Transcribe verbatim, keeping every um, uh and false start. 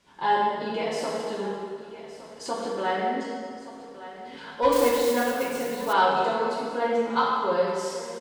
Um, you get a softer, softer blend. Also, just another quick tip as well, you don't want to be blending upwards